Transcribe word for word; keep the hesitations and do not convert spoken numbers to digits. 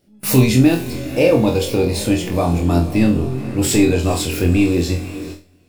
Felizmente, é uma das tradições que vamos mantendo no seio das nossas famílias e